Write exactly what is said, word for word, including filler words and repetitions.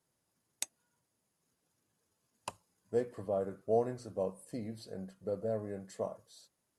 They provided warnings about thieves and barbarian tribes.